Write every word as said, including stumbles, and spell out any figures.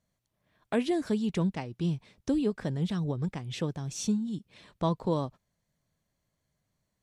而任何一种改变都有可能让我们感受到新意，包括